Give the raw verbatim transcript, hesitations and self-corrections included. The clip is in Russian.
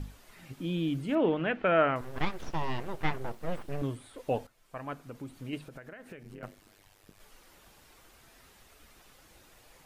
И делал он это раньше, ну, как бы, плюс-минус ок. Формата, допустим, есть фотография, где